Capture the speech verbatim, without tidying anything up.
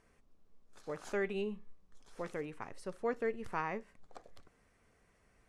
four thirty, four thirty-five. So four thirty-five